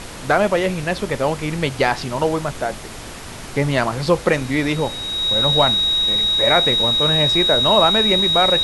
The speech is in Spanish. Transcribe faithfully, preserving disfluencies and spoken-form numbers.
dame para allá al gimnasio que tengo que irme ya, si no, no voy más tarde. Que mi mamá se sorprendió y dijo, bueno, Juan, eh, espérate, ¿cuánto necesitas? No, dame diez mil barras.